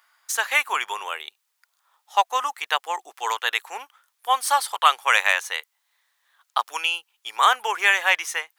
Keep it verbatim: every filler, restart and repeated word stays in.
বিশ্বাসেই কৰিব নোৱাৰি। সকলো কিতাপৰ ওপৰতে দেখোন পঞ্চাছ শতাংশ ৰেহাই আছে। আপুনি ইমান বঢ়িয়া ৰেহাই দিছে।